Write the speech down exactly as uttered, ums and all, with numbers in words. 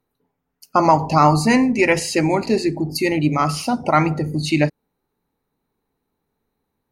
A Mauthausen diresse molte esecuzioni di massa tramite fucilazione.